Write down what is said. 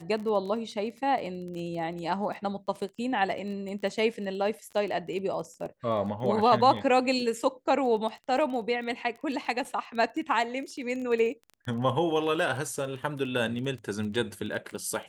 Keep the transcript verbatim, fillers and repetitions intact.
بجد والله شايفة ان يعني اهو احنا متفقين على ان انت شايف ان اللايف ستايل قد ايه بيأثر. اه ما هو عشان وباباك هيك. راجل سكر ومحترم وبيعمل حاجة كل حاجة صح، ما بتتعلمش منه ليه؟ ما هو والله لا، هسه الحمد لله اني ملتزم جد في الاكل الصحي